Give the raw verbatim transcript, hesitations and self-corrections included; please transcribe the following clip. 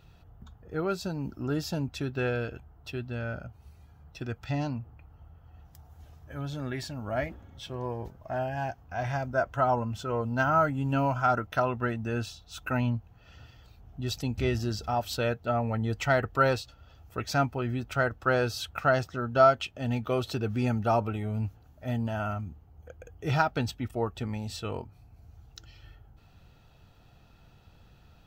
It wasn't listen to the to the to the pen. It wasn't listen right, so I I have that problem. So now you know how to calibrate this screen, just in case it's offset. Um, when you try to press, for example, if you try to press Chrysler Dodge and it goes to the B M W, and, and um, it happens before to me, so